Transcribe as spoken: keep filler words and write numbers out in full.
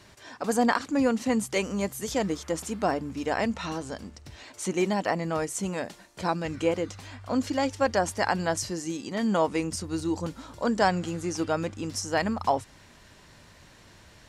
Aber seine acht Millionen Fans denken jetzt sicherlich, dass die beiden wieder ein Paar sind. Selena hat eine neue Single, Come and Get It, und vielleicht war das der Anlass für sie, ihn in Norwegen zu besuchen, und dann ging sie sogar mit ihm zu seinem Auftritt.